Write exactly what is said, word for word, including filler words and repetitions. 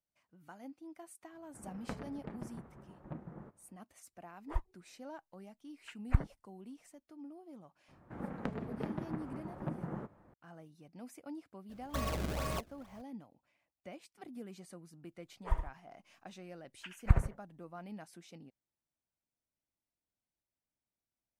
Valentínka stála zamyšleně u zítky. Snad správně tušila, o jakých šumivých koulích se tu mluvilo. V obchodě je nikdy neviděla. Ale jednou si o nich povídala s světou Helenou. Též tvrdili, že jsou zbytečně drahé a že je lepší si nasypat do vany nasušený